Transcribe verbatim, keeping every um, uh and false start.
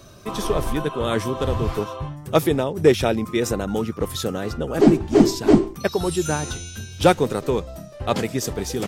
de sua vida com a ajuda do doutor. Afinal, deixar a limpeza na mão de profissionais não é preguiça, é comodidade. Já contratou? A Preguiça Priscila